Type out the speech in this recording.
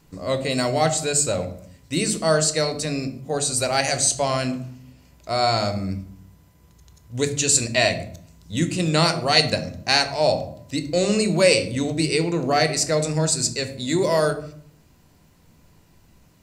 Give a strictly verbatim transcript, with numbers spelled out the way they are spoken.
Okay, now watch this though. These are skeleton horses that I have spawned um, with just an egg. You cannot ride them at all. The only way you will be able to ride a skeleton horse is if you are